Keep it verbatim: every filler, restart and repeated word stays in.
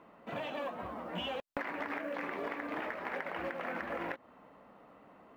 Prego, via.